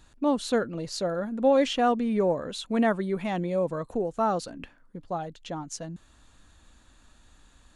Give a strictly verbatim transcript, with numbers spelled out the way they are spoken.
"Most certainly, sir. The boy shall be yours, whenever you hand me over a cool thousand," replied Johnson.